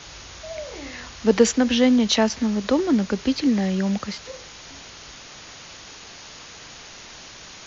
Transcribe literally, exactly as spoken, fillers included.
Водоснабжение частного дома, накопительная емкость.